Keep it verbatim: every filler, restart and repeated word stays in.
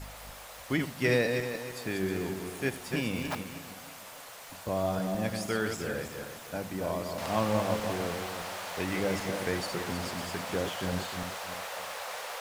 We get to fifteen by next Thursday. That'd be awesome. I don't know how to do it, but you guys can Facebook and some suggestions.